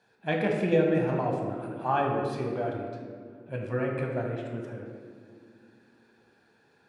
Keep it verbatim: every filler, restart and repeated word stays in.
Agathia Mihailovna and I will see about it, and Varenka vanished with her.